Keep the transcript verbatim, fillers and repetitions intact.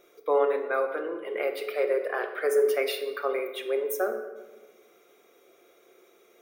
Born in Melbourne and educated at Presentation College, Windsor.